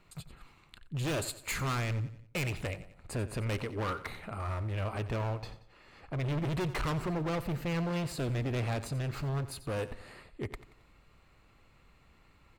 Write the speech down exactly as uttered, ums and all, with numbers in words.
just trying anything to, to make it work. Um, you know, I don't, I mean, he, he did come from a wealthy family, so maybe they had some influence, but it,